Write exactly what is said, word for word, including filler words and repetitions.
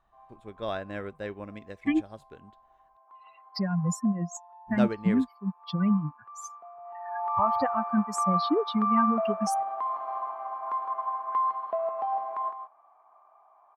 talk to a guy and they they want to meet their future thank husband. To our listeners, thank Nowhere you near as... for joining us. After our conversation, Julia will give us